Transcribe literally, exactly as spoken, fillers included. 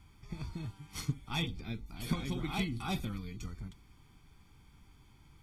I, I, I, I, I, I thoroughly enjoy country.